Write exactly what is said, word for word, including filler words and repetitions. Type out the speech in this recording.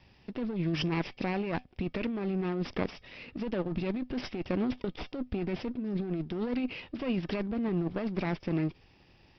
во Јужна Австралија, Питер Малинаускас, за да објави посветеност од сто и педесет милиони долари за изградба на нова здравствена